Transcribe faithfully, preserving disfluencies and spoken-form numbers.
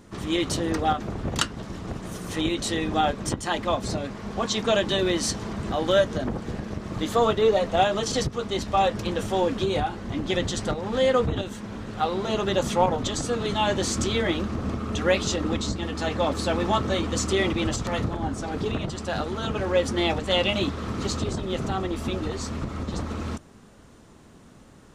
for you to uh, for you to uh, to take off. So what you've got to do is alert them. Before we do that though, let's just put this boat into forward gear and give it just a little bit of a little bit of throttle, just so we know the steering direction which is going to take off. So we want the, the steering to be in a straight line. So we're giving it just a, a little bit of revs now without any, just using your thumb and your fingers. Just